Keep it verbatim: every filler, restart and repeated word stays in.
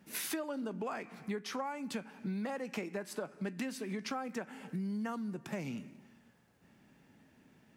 Fill in the blank. You're trying to medicate. That's the medicinal. You're trying to numb the pain.